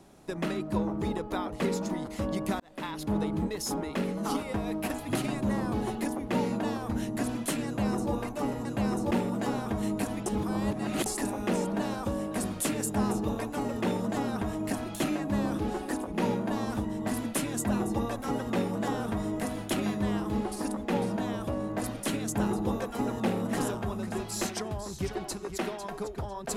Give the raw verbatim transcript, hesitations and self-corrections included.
The Mako, read about history. You gotta ask, will they miss me? Yeah, cause we can now, cause we won't now, cause we can now, won't get on now, won't now, cause we can now, cause we won't now, cause we can't stop looking on the moon now, cause we can now, cause we won't now, cause we can't stop looking on the moon now, cause we can now, cause we won't now, cause we can't stop looking on the moon now, cause I wanna live strong, give until it's gone, go on to